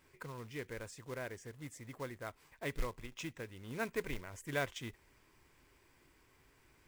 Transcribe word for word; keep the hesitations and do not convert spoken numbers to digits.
tecnologie per assicurare servizi di qualità ai propri cittadini. In anteprima, a stilarci